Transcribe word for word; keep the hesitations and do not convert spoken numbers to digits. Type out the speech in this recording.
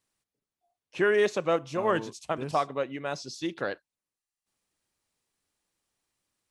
Curious about George. So it's time this... to talk about UMass's secret.